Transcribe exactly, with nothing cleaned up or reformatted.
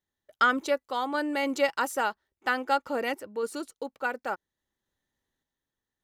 आमचे common man जे आसा तांकां खरेंच बसूच उपकारता.